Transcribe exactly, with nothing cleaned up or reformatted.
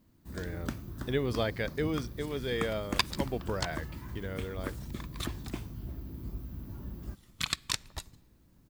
And it was like a, it was, it was a uh, humble brag, you know. They're like,